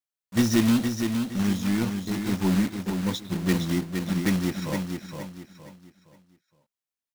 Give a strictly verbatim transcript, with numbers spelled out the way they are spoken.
Des élus, des élus mesurent et évoluent au poste bélier, bélier, bélier fort.